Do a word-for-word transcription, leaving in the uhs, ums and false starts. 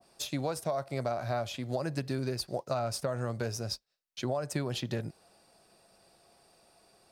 she was talking about how she wanted to do this, uh, start her own business. She wanted to, and she didn't.